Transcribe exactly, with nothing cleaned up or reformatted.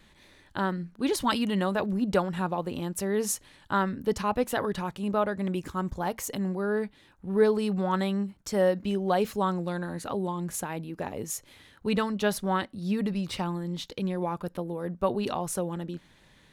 Um, we just want you to know that we don't have all the answers. Um, the topics that we're talking about are going to be complex, and we're really wanting to be lifelong learners alongside you guys. We don't just want you to be challenged in your walk with the Lord, but we also want to be.